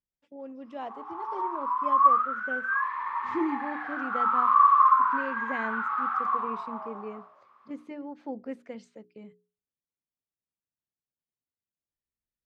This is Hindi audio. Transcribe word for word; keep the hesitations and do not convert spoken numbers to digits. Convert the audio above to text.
फ़ोन वो जो आते थे ना पहले नोकिया सर्कस दस वो खरीदा था अपने एग्ज़ाम्स की प्रिपरेशन के लिए, जिससे वो फ़ोकस कर सके।